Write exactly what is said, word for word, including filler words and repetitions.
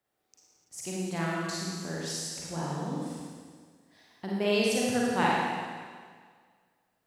Skipping down to verse twelve. Amazed and perplexed.